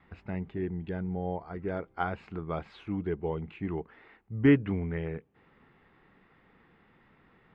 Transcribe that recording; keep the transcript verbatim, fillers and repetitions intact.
هستن که میگن ما اگر اصل و سود بانکی رو بدون